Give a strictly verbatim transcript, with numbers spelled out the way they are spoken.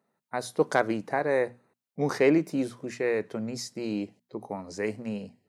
از تو قوی تره، اون خیلی تیزهوشه، تو نیستی، تو کند ذهنی.